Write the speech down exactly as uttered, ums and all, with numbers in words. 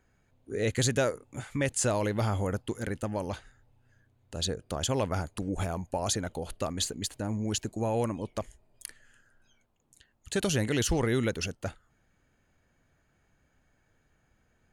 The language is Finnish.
ehkä sitä metsää oli vähän hoidettu eri tavalla. Tai se taisi olla vähän tuuheampaa siinä kohtaa, mistä, mistä tämä muistikuva on, mutta se tosiaankin oli suuri yllätys, että